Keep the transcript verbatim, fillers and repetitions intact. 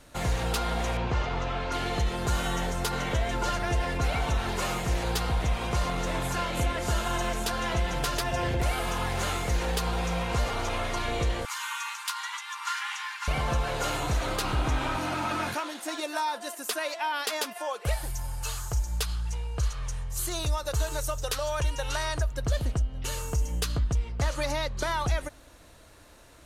Just to say I am forgiven, seeing all the goodness of the Lord in the land of the living. Every head bow, every